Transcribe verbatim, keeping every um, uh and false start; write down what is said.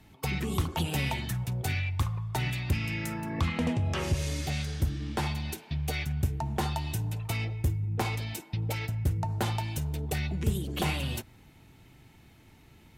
Begin. Begin.